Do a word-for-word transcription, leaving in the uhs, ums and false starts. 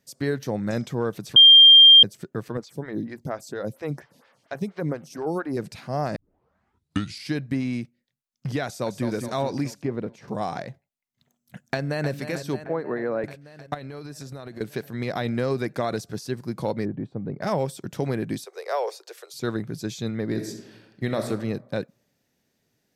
spiritual mentor, if it's from, it's or from it's from your youth pastor, I think I think the majority of time should be, yes, I'll do this. I'll at least give it a try. And then and if then, it gets to then, a point where you're like, then, I know this is not a good fit for me. I know that God has specifically called me to do something else or told me to do something else, a different serving position. Maybe it's you're not serving it at